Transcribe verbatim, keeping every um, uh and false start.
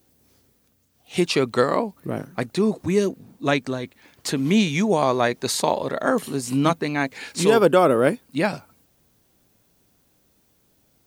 hit your girl. Right. Like, dude, we're like, like to me, you are like the salt of the earth. There's nothing I. So, you have a daughter, right? Yeah.